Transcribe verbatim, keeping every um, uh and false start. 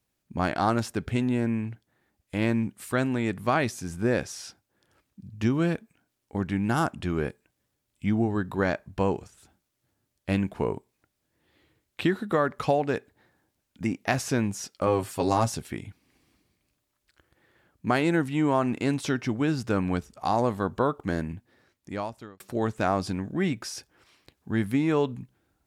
My honest opinion and friendly advice is this: do it or do not do it. You will regret both. End quote. Kierkegaard called it the essence of philosophy. My interview on In Search of Wisdom with Oliver Burkeman, the author of four thousand Weeks, revealed